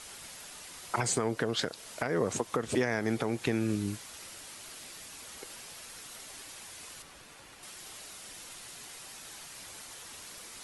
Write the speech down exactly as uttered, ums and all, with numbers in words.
حاسس إن ممكن مش، ايوه فكر فيها، يعني انت ممكن.